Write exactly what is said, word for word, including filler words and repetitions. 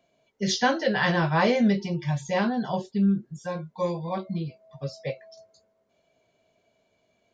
Es stand in einer Reihe mit den Kasernen auf dem Sagorodny-Prospekt.